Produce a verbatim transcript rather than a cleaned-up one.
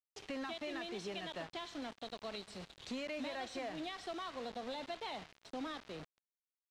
Στην Αθήνα τι γίνεται. Και να το πιάσουν αυτό το κορίτσι. Κύριε Γερακέ. Στη βουνιά στο μάγουλο, το βλέπετε, στο μάτι.